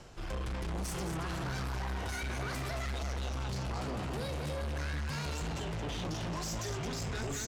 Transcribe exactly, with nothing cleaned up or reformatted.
Musste machen. Musste machen.